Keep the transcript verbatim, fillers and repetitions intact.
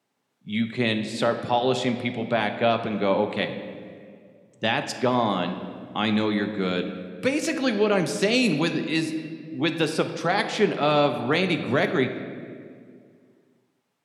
you can start polishing people back up and go, okay, that's gone. I know you're good. Basically what I'm saying with is with the subtraction of Randy Gregory,